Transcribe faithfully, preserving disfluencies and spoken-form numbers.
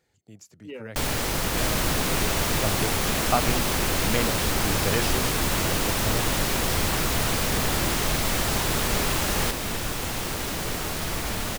needs to be yeah. corrected. Menos intereses.